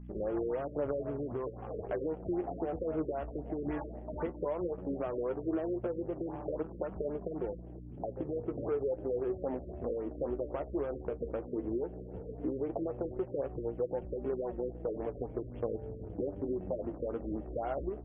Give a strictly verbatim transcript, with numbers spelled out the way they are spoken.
Né? E através do judô, a gente tenta ajudar com que eles retomem esses valores e levem para a vida deles fora do esporte também. Aqui dentro do projeto, nós estamos, é, estamos há quatro anos com essa parceria e vem com uma consequência. A gente já consegue levar algumas, algumas consecuções dentro do estado e fora do estado.